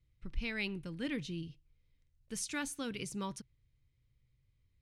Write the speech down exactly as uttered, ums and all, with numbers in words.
preparing the liturgy, the stress load is multiplied.